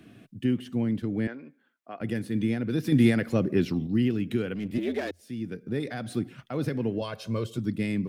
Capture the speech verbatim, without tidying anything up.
Duke's going to win uh, against Indiana, but this Indiana club is really good. I mean, did you guys see that? They absolutely, I was able to watch most of the game